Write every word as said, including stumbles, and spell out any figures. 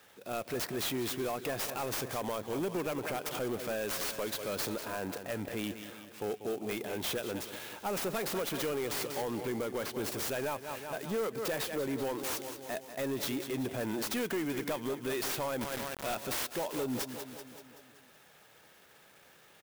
Uh, political issues with our guest Alistair Carmichael, Liberal Democrat Home Affairs spokesperson and M P for Orkney and Shetland. Alistair, thanks so much for joining us on Bloomberg Westminster today. Now, uh, Europe desperately wants uh, energy independence. Do you agree with the government that it's time uh, for Scotland